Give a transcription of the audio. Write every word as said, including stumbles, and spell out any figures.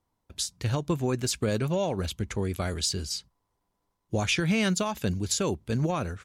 to help avoid the spread of all respiratory viruses. Wash your hands often with soap and water